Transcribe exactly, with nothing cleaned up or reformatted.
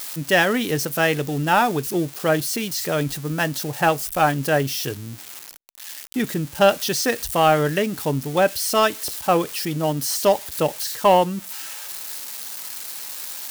Derry is available now with all proceeds going to the Mental Health Foundation. You can purchase it via a link on the website poetry non stop dot com.